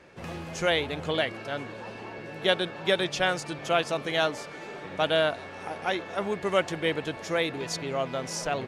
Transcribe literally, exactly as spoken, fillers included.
trade and collect and get a, get a chance to try something else. But uh, I, I would prefer to be able to trade whiskey rather than sell